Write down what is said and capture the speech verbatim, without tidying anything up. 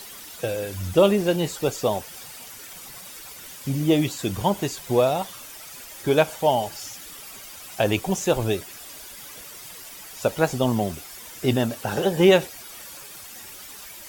Euh, dans les années soixante, il y a eu ce grand espoir que la France allait conserver sa place dans le monde et même ré